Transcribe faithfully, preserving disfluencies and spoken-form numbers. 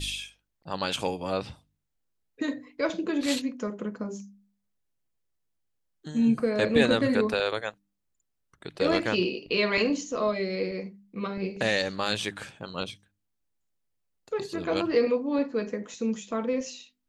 Há mais roubado. Eu acho que nunca joguei de Victor, por acaso. Hum, Nunca, é nunca pena, porque calhou. até é bacana. Porque até é Ele é bacana. quê? É ranged ou é mais. É, é mágico, é mágico. Pois, por Estás a acaso, ver? é uma boa, que eu até costumo gostar desses.